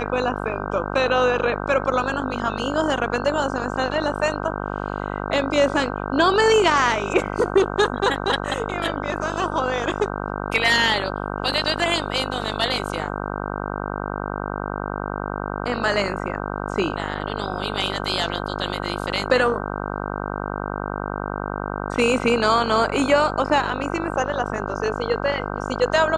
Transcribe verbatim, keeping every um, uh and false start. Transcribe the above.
saco el acento, pero, de re, pero por lo menos mis amigos de repente cuando se me sale el acento empiezan, no me digáis y me empiezan a joder. Claro, porque tú estás en, ¿en dónde? ¿En Valencia? En Valencia, sí. Claro, no, imagínate, ya hablan totalmente diferente. Pero sí, sí, no, no, y yo, o sea, a mí sí me sale el acento, o sea, si yo te, si yo te hablo